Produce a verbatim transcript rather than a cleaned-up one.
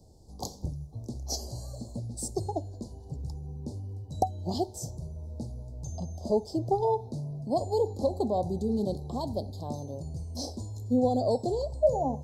What? A Pokeball? What would a Pokeball be doing in an advent calendar? You want to open it? Yeah.